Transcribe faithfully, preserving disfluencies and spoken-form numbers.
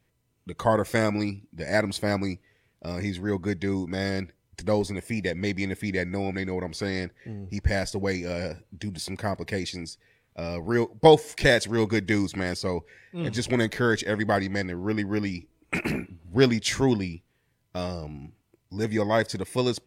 the Carter family, the Adams family. Uh, he's a real good dude, man. To those in the feed that maybe in the feed that know him, they know what I'm saying. Mm. He passed away uh, due to some complications. Uh, real, both cats, real good dudes, man. So mm. I just want to encourage everybody, man, to really, really, really, truly um, live your life to the fullest.